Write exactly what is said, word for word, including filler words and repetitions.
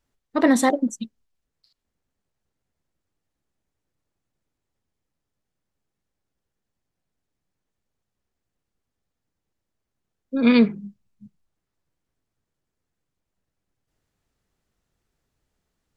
Aku penasaran sih. Mm-mm.